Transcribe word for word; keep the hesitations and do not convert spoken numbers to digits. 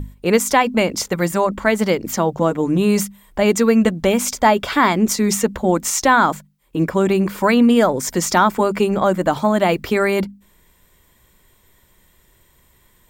In a statement, the resort president told Global News they are doing the best they can to support staff, including free meals for staff working over the holiday period.